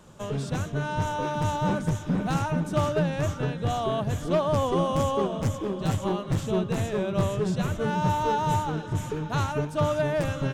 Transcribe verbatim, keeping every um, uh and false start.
روشن است پرتو نگاه تو، جهان شده روشن است پرتو